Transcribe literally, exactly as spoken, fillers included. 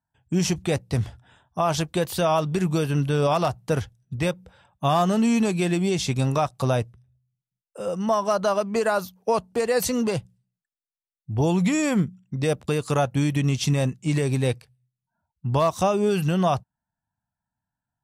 Üşüp kettim. Aşıp ketse al bir gözümdü alattır dep anın üyüne gelip eşigin kakkylayt. Maga dağı biraz ot beresin be. Bolgüm dep kıykırat üydün içinen ilegilek. Baka özünün at.